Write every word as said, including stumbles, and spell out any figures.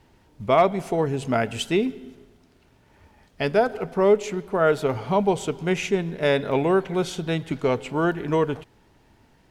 bow before His majesty. And that approach requires a humble submission and alert listening to God's word in order to